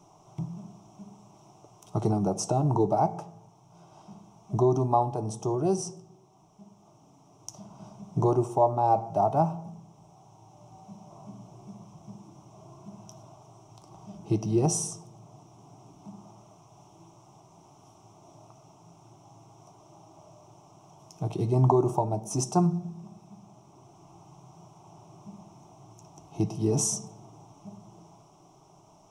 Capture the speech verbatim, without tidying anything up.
Okay, now that's done. Go back. Go to mount and storage. Go to format data. Hit yes. Okay, again go to format system. Hit yes.